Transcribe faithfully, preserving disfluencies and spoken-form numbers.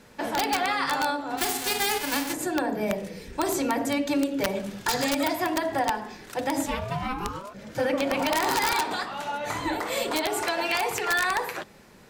だからあの私のやつなくすので、もし待ち受け見てマネージャーさんだったら私届けてください。よろしくお願いします。